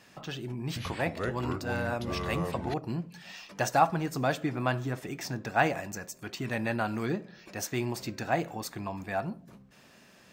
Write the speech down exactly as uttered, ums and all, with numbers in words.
eben nicht korrekt und ähm, streng verboten. Das darf man hier zum Beispiel, wenn man hier für x eine drei einsetzt, wird hier der Nenner null. Deswegen muss die drei ausgenommen werden.